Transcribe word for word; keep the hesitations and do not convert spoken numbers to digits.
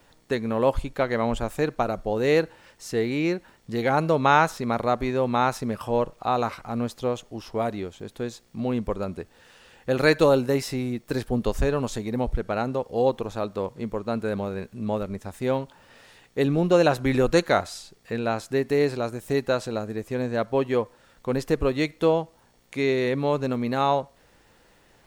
tecnológica que vamos a hacer para poder seguir llegando más y más rápido, más y mejor a, la, a nuestros usuarios. Esto es muy importante. El reto del DAISY tres punto cero, nos seguiremos preparando, otro salto importante de moder- modernización. El mundo de las bibliotecas, en las D Ts, en las D Zs, en las direcciones de apoyo, con este proyecto que hemos denominado